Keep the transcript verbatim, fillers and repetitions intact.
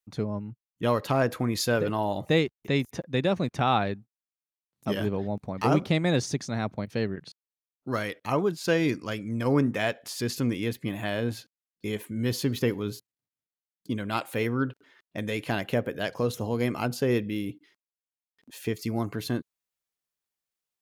to them. Y'all were tied twenty-seven they, all. They they t- they definitely tied, I yeah. believe, at one point. But I, we came in as six and a half point favorites. Right. I would say, like, knowing that system that E S P N has, if Mississippi State was, you know, not favored and they kind of kept it that close the whole game, I'd say it'd be fifty-one percent